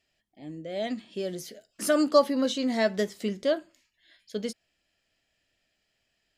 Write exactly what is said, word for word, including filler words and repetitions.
And then here is some coffee machine have that filter. So this